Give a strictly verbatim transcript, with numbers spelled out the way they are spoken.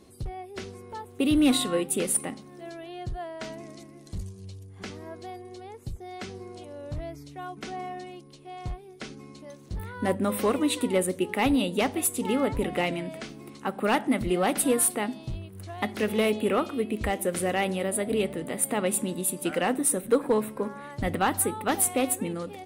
Перемешиваю тесто. На дно формочки для запекания я постелила пергамент. Аккуратно влила тесто. Отправляю пирог выпекаться в заранее разогретую до ста восьмидесяти градусов духовку на двадцать-двадцать пять минут.